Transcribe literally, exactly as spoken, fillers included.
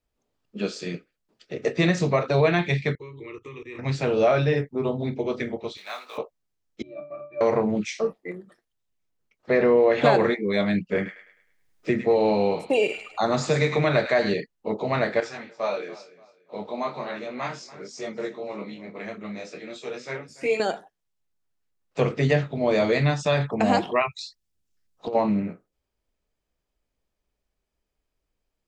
Yo sí. Eh, eh, Tiene su parte buena, que es que puedo comer todos los días muy saludable, duro muy poco tiempo cocinando y aparte ahorro mucho. Ok. Pero es Claro, aburrido, obviamente. Tipo, sí, a no ser que coma en la calle o coma en la casa de mis padres o coma con alguien más, siempre como lo mismo. Por ejemplo, mi desayuno suele ser sí, no. tortillas como de avena, ¿sabes? Como Ajá. wraps con